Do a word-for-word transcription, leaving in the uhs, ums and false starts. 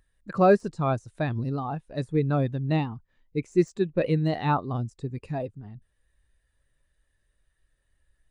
The closer ties of family life, as we know them now, existed but in their outlines to the caveman.